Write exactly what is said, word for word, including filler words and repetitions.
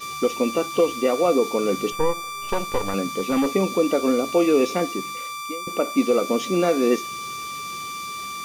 Los contactos de Aguado con el P S O E son permanentes. La moción cuenta con el apoyo de Sánchez, quien ha impartido la consigna de